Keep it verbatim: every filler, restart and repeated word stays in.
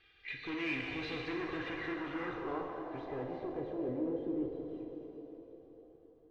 Tu connais une puissance démographique régulière à jusqu'à la dislocation de l'Union soviétique.